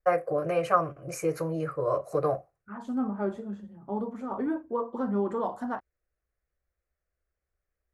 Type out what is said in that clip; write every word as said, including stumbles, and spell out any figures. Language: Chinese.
在国内上一些综艺和活动。啊，真的吗？还有这个事情，哦我都不知道，因为我我感觉我就老看到